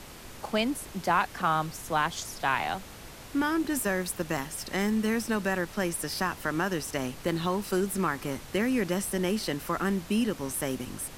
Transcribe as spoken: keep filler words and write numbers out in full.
Quince.com slash style. Mom deserves the best, and there's no better place to shop for Mother's Day than Whole Foods Market. They're your destination for unbeatable savings.